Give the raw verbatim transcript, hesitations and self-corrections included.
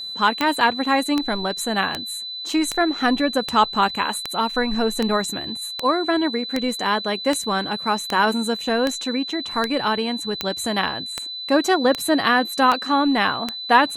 Podcast advertising from Libsyn Ads. Choose from hundreds of top podcasts offering host endorsements, or run a reproduced ad like this one across thousands of shows to reach your target audience with Libsyn Ads. Go to libsyn ads dot com now. That's